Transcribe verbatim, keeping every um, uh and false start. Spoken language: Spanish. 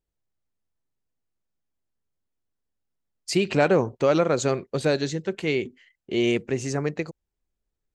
Sí, claro, toda la razón. O sea, yo siento que eh, precisamente